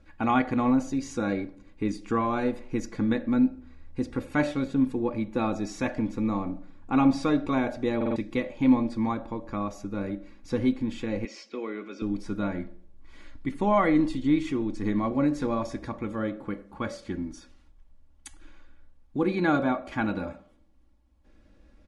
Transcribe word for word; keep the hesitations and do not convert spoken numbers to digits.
And I can honestly say his drive, his commitment, his professionalism for what he does is second to none. And I'm so glad to be able to get him onto my podcast today so he can share his story with us all today. Before I introduce you all to him, I wanted to ask a couple of very quick questions. What do you know about Canada?